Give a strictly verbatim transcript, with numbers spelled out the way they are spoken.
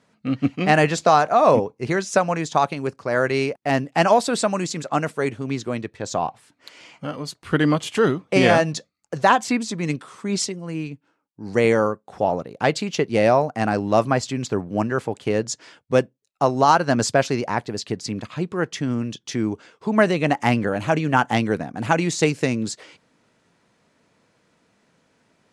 And I just thought, oh, here's someone who's talking with clarity and and also someone who seems unafraid whom he's going to piss off. That was pretty much true. And yeah. that seems to be an increasingly rare quality. I teach at Yale and I love my students. They're wonderful kids, but a lot of them, especially the activist kids, seemed hyper attuned to whom are they going to anger and how do you not anger them and how do you say things